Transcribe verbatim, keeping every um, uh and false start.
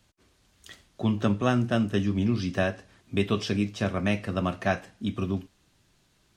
Contemplant tanta lluminositat, ve tot seguit xerrameca de mercat i producte.